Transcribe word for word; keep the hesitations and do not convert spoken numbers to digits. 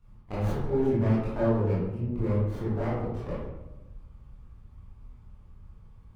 a school event held at Indian Survival Club.